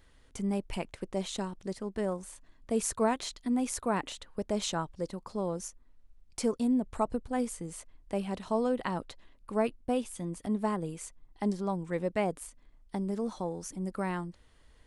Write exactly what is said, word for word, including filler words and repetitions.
And they pecked with their sharp little bills, they scratched and they scratched with their sharp little claws, till in the proper places they had hollowed out great basins and valleys, and long river beds, and little holes in the ground.